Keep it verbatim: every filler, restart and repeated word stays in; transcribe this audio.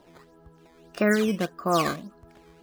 Carry the call.